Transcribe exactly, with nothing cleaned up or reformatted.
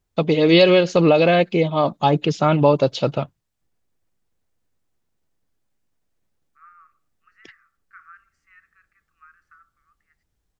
तो behaviour where सब लग रहा है कि हाँ भाई किसान बहुत अच्छा था।